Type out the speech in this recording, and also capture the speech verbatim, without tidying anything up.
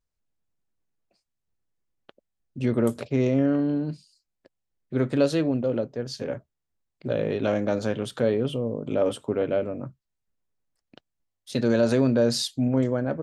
Yo creo que, mm, yo creo que la segunda o la tercera, la de la venganza de los caídos o la oscura de la luna. Siento que la segunda es muy buena